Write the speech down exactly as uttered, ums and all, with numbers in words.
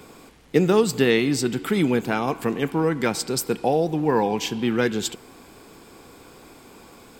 In those days, a decree went out from Emperor Augustus that all the world should be registered.